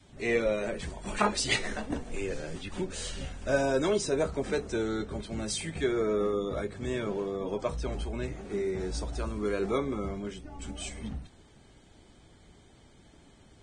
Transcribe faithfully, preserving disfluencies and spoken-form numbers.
Et euh, je me reprends aussi. Et euh, du coup, euh, non, il s'avère qu'en fait, euh, quand on a su que euh, Acme euh, repartait en tournée et sortir un nouvel album, euh, moi j'ai tout de suite